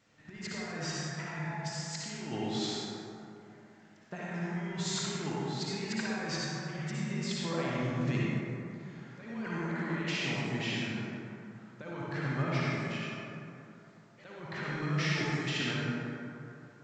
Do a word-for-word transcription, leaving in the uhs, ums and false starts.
These guys had skills. They had real skills. These guys, they did this for a living. They weren't recreational fishermen. They were commercial fishermen. They were commercial fishermen.